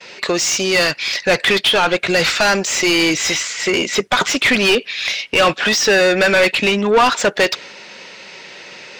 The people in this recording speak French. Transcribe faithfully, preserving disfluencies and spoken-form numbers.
Aussi euh, la culture avec les femmes, c'est c'est c'est particulier. Et en plus, euh, même avec les Noirs, ça peut être